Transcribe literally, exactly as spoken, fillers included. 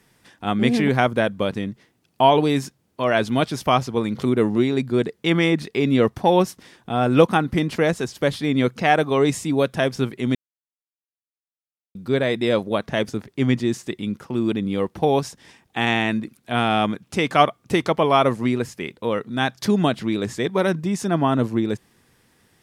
Um, make mm-hmm. sure you have that button. Always, or as much as possible, include a really good image in your post. Uh, look on Pinterest, especially in your category. See what types of images. Good idea of what types of images to include in your post. And um, take out take up a lot of real estate, or not too much real estate, but a decent amount of real estate.